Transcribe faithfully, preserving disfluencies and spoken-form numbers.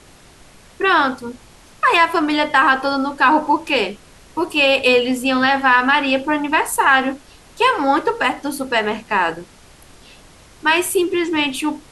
Pronto. Aí a família tava toda no carro, por quê? Porque eles iam levar a Maria pro aniversário, que é muito perto do supermercado. Mas simplesmente o